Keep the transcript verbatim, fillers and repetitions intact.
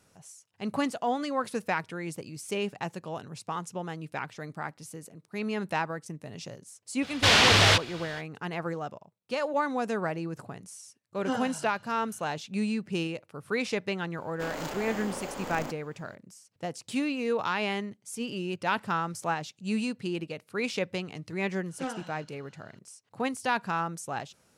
And Quince only works with factories that use safe, ethical, and responsible manufacturing practices and premium fabrics and finishes. So you can feel good about what you're wearing on every level. Get warm weather ready with Quince. Go to quince.com slash UUP for free shipping on your order and three hundred sixty-five day returns. That's Q-U-I-N-C-E dot com slash UUP to get free shipping and three hundred sixty-five day returns. Quince.com slash